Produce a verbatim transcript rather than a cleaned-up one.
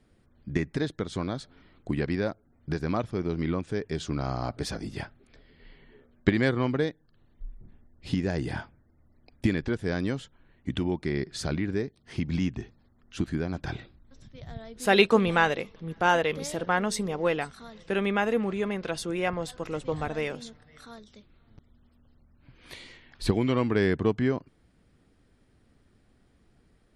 de tres personas cuya vida desde marzo de dos mil once es una pesadilla. Primer nombre, Hidaya. Tiene trece años y tuvo que salir de Giblid, su ciudad natal. Salí con mi madre, mi padre, mis hermanos y mi abuela, pero mi madre murió mientras huíamos por los bombardeos. Segundo nombre propio,